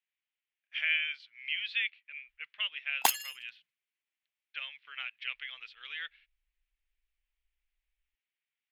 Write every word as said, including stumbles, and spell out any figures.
has music, and it probably has, I'm probably just dumb for not jumping on this earlier.